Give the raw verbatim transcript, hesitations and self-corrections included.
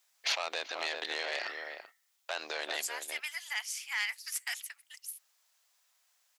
ifade edemeyebiliyor ya. Ben de öyleyim. Düzeltebilirler yani düzeltebilirsin.